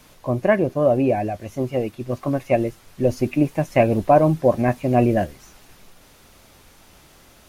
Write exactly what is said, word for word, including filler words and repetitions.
Contrario todavía a la presencia de equipos comerciales, los ciclistas se agruparon por nacionalidades.